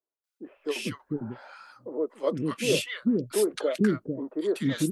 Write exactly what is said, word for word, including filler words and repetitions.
Еще бы. Вот, вот вообще только интересно,